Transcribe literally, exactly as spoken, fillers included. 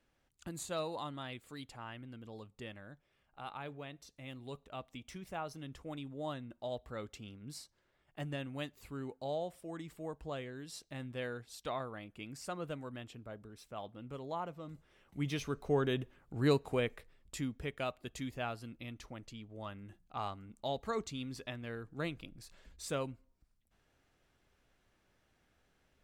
And so on my free time in the middle of dinner, uh, I went and looked up the two thousand twenty-one All-Pro teams and then went through all forty-four players and their star rankings. Some of them were mentioned by Bruce Feldman, but a lot of them we just recorded real quick to pick up the two thousand twenty-one um, All-Pro teams and their rankings. So